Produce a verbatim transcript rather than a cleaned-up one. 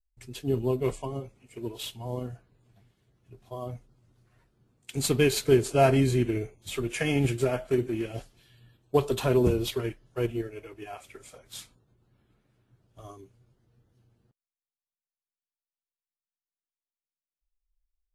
continue logo font, make it a little smaller, hit apply. And so basically it's that easy to sort of change exactly the uh, what the title is right, right here in Adobe After Effects. Um,